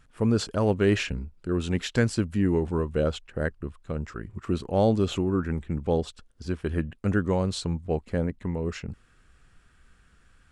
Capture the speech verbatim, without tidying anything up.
From this elevation, there was an extensive view over a vast tract of country, which was all disordered and convulsed, as if it had undergone some volcanic commotion.